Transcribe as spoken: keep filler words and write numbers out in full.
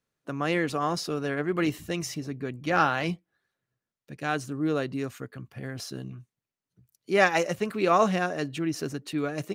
the Meyer's also there. Everybody thinks he's a good guy, but God's the real ideal for comparison. Yeah, I, I think we all have, as Judy says it too, I think